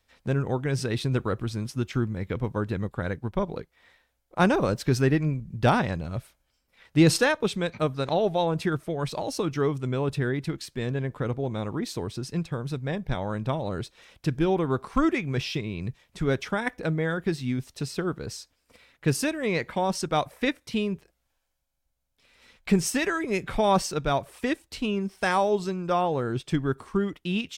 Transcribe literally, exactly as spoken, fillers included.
than an organization that represents the true makeup of our democratic republic. I know, it's because they didn't die enough. The establishment of an all-volunteer force also drove the military to expend an incredible amount of resources in terms of manpower and dollars to build a recruiting machine to attract America's youth to service. Considering it costs about fifteen Considering it costs about fifteen thousand dollars to recruit each